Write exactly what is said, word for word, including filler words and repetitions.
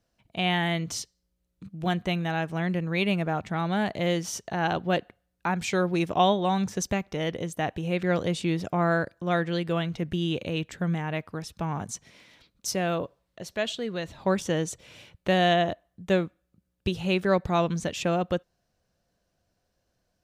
And one thing that I've learned in reading about trauma is uh, what I'm sure we've all long suspected is that behavioral issues are largely going to be a traumatic response. So especially with horses, the the behavioral problems that show up with